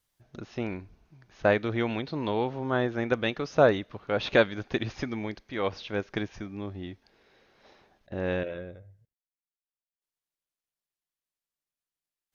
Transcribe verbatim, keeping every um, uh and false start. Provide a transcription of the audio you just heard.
Assim, saí do Rio muito novo, mas ainda bem que eu saí, porque eu acho que a vida teria sido muito pior se tivesse crescido no Rio. É...